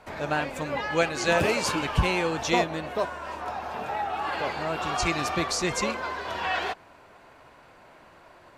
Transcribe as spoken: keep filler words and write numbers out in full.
the man from Buenos Aires, from the K O gym in Argentina's big city.